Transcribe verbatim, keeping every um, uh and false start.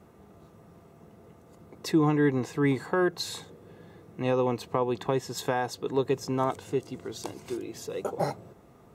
two hundred three hertz, and the other one's probably twice as fast, but look, it's not fifty percent duty cycle.